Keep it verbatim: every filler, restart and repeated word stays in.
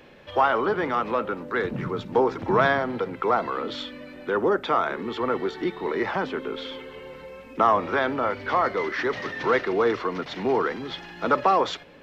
While living on London Bridge was both grand and glamorous, there were times when it was equally hazardous. Now and then, a cargo ship would break away from its moorings, and a bowsprit